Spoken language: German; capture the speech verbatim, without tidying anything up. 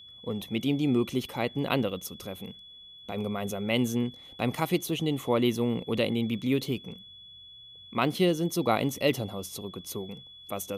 und mit ihm die Möglichkeiten, andere zu treffen. Beim gemeinsamen Mensen, beim Kaffee zwischen den Vorlesungen oder in den Bibliotheken. Manche sind sogar ins Elternhaus zurückgezogen, was das